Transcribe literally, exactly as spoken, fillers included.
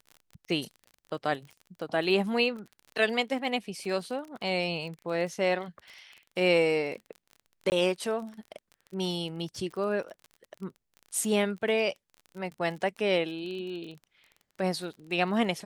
Sí, total, total. Y es muy, realmente es beneficioso. Eh, puede ser, eh, de hecho, mi, mi chico eh, m- siempre me cuenta que él, pues, en su- digamos, en esos